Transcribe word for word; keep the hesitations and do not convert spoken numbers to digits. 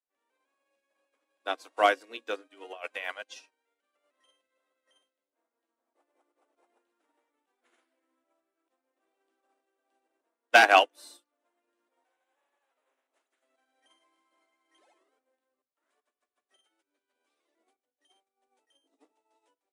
Not surprisingly, doesn't do a lot of damage. That helps.